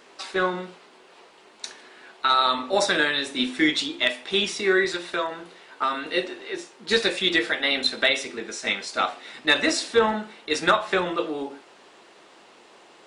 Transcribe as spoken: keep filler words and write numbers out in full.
film, um, also known as the Fuji F P series of film. Um, it, it's just a few different names for basically the same stuff. Now this film is not film that will